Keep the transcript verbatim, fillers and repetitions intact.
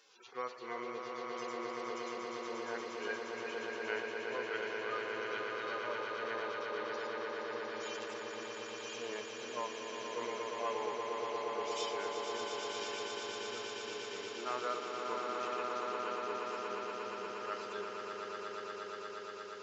Przypadku mamy nadal